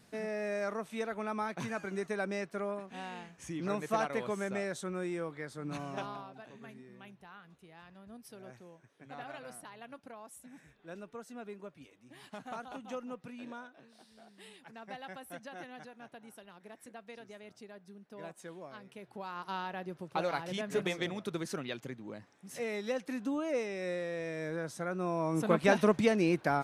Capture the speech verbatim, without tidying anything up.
Eh, Roffiera con la macchina, prendete la metro, eh. sì, non fate come me, sono io che sono... No, ma, in, ma in tanti, eh, no, non solo eh. tu. No, Vabbè, ora no, lo no. sai, l'anno prossimo. L'anno prossimo vengo a piedi, parto il giorno prima. Una bella passeggiata in una giornata di sole. No, grazie davvero di averci raggiunto grazie a voi. Anche qua a Radio Popolare. Allora, Kit, benvenuto. benvenuto. Dove sono gli altri due? Eh, gli altri due eh, saranno in sono qualche altro pianeta.